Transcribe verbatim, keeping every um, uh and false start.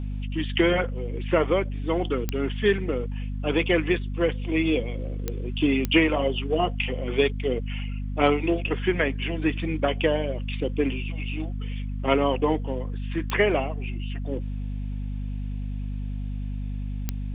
puisque euh, ça va, disons, de, d'un film avec Elvis Presley, euh, qui est Jailhouse Rock, avec euh, un autre film avec Joséphine Baker qui s'appelle Zouzou. Alors donc, on, c'est très large ce qu'on